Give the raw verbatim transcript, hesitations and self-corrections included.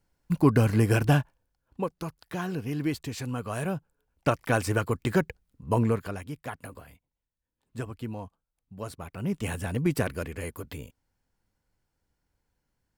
को डरले गर्दा म तत्काल रेलवे स्टेसनमा गएर तत्काल सेवाको टिकट बङ्गलोरका लागि काट्न गएँ, जबकि म बसबाट नै त्यहाँ जाने विचार गरिरहेको थिएँ।